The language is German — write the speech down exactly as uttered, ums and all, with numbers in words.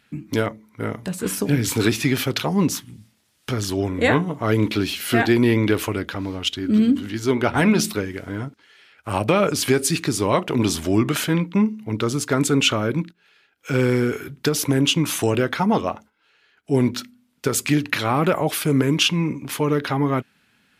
Ja, ja. Das ist so. Ja, ist eine richtige Vertrauensperson, ja. ne? Eigentlich für ja. denjenigen, der vor der Kamera steht. Mhm. Wie so ein Geheimnisträger, ja. Aber es wird sich gesorgt um das Wohlbefinden, und das ist ganz entscheidend, äh, des Menschen vor der Kamera. Und das gilt gerade auch für Menschen vor der Kamera,